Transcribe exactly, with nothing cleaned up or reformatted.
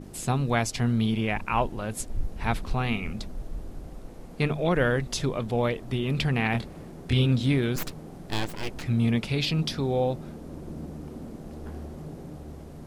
some Western media outlets have claimed. In order to avoid the Internet being used as a communication tool